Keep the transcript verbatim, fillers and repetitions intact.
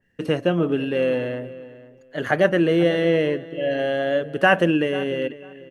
بتهتم بال الحاجات اللي هي ايه، آه، بتاعت